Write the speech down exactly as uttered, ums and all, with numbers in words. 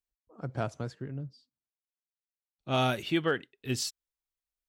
I passed my scrutinous. Uh, Hubert, is